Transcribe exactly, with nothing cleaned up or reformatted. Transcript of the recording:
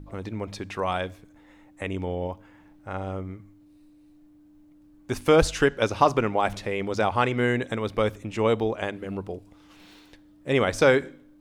I didn't want to drive anymore. Um, the first trip as a husband and wife team was our honeymoon, and it was both enjoyable and memorable. Anyway, so